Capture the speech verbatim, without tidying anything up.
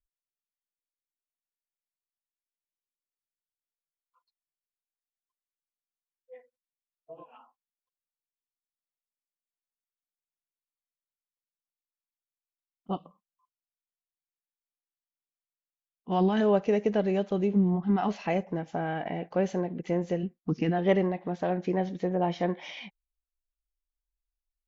آه، والله هو كده كده الرياضة دي مهمة أوي في حياتنا، فكويس إنك بتنزل وكده، غير إنك مثلا في ناس بتنزل عشان